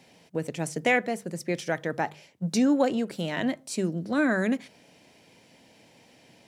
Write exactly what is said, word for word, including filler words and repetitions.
with a trusted therapist, with a spiritual director, but do what you can to learn